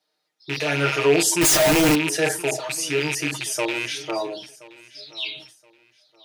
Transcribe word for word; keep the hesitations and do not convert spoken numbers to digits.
Mit einer großen Sonnenlinse fokussieren Sie die Sonnenstrahlen.